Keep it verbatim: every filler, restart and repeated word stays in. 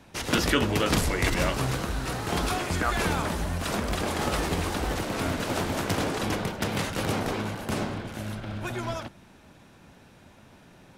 Just kill the bulldozer before you get me out.